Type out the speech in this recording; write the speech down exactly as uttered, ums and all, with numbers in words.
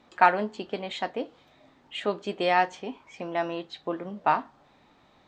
কারণ চিকেনের সাথে সবজি দেয়া আছে, সিমলা মির্চ বলুন বা